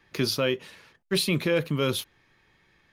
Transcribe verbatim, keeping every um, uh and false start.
because they Christian Kirkenverse